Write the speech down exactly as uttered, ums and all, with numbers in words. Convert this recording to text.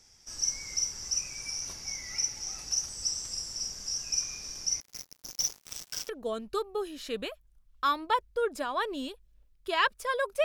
গন্তব্য হিসেবে আম্বাত্তুর যাওয়া নিয়ে ক্যাব চালক যে